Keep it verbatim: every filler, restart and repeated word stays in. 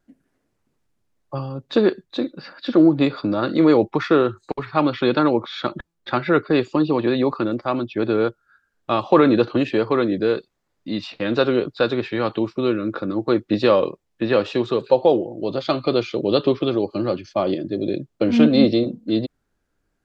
呃，这个这个这种问题很难，因为我不是不是他们的世界，但是我尝尝试可以分析，我觉得有可能他们觉得，啊、或者你的同学，或者你的以前在这个在这个学校读书的人，可能会比较比较羞涩，包括我，我在上课的时候，我在读书的时候，我很少去发言，对不对？本身你已嗯经